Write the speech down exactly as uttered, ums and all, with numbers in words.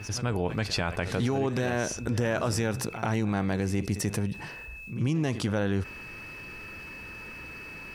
ezt meg, megcsinálták. Tehát jó, de, de azért álljunk már meg az épicét, hogy mindenkivel elő